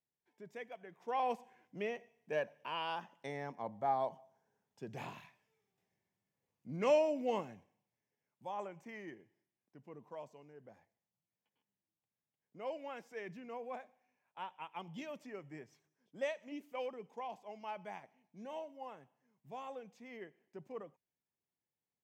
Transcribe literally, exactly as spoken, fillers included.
To take up the cross meant that I am about to die. No one volunteered to put a cross on their back. No one said, you know what? I, I, I'm guilty of this. Let me throw the cross on my back. No one volunteered to put a